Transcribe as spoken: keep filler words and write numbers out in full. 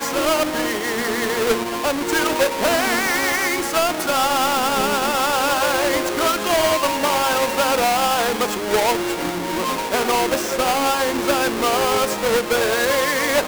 until the pain subsides. 'Cause all the miles that I must walk through and all the signs I must obey